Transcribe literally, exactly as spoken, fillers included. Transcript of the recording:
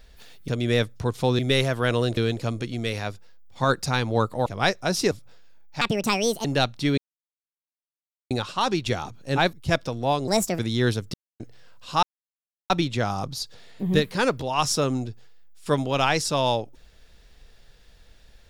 You may have portfolio, you may have rental into income, but you may have part-time work or income. I, I see happy retirees end up doing a hobby job. And I've kept a long list over the years of different hobby jobs mm-hmm. that kind of blossomed from what I saw